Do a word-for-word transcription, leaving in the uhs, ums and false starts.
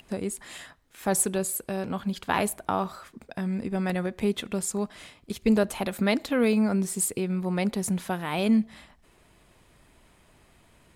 da ist. Falls du das äh, noch nicht weißt, auch ähm, über meine Webpage oder so. Ich bin dort Head of Mentoring und es ist eben, Momento ist ein Verein,